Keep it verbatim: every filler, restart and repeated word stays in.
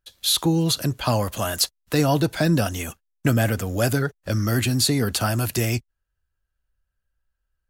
schools, and power plants, they all depend on you. No matter the weather, emergency, or time of day,